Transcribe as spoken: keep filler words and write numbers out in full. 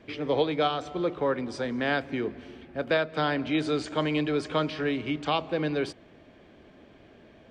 Of the Holy Gospel according to Saint Matthew. At that time, Jesus, coming into his country, he taught them in their